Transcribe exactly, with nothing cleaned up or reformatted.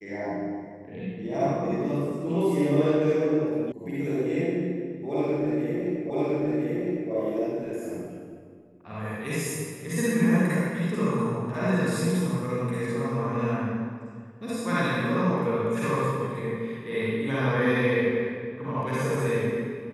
Ya. Ya, entonces, como si yo voy a pedir una cuestión, copito de miel, bolas de miel, bolas de miel o ayudante de Santa. A ver, es, es el primer capítulo como tal de Los Simpsons, me acuerdo que es cuando van a... No es que van al hipódromo, pero algo así, porque eh, iban a ver como apuestas de